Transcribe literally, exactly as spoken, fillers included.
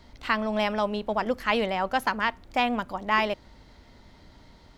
ทางโรงแรมเรามีประวัติลูกค้าอยู่แล้วก็สามารถแจ้งมาก่อนได้เลย